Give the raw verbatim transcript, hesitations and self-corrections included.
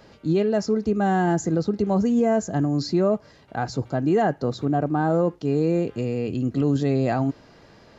y en las últimas, en los últimos días anunció a sus candidatos, un armado que eh, incluye a un